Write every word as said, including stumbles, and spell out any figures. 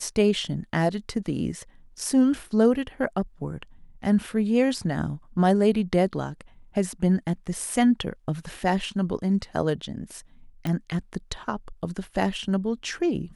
station added to these soon floated her upward, and for years now my Lady Dedlock has been at the centre of the fashionable intelligence and at the top of the fashionable tree.